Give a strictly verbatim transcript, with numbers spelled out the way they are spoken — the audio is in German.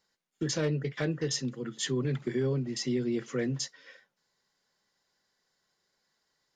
Zu seinen bekanntesten Produktionen gehören die Serie Friends